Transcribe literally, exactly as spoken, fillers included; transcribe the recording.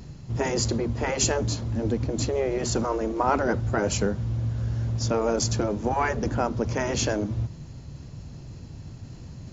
pays to be patient and to continue use of only moderate pressure so as to avoid the complication